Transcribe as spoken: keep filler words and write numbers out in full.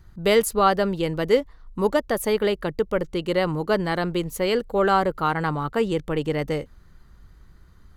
Bells வாதம் என்பது முகத் தசைகளைக் கட்டுப்படுத்துகிற முக நரம்பின் செயல் கோளாறு காரணமாக ஏற்படுகிறது.